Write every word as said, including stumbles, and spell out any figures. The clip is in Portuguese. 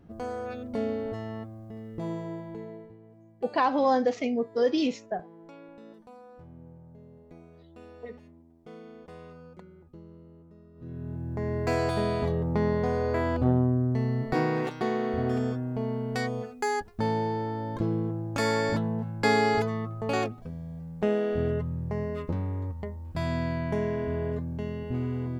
O carro anda sem motorista?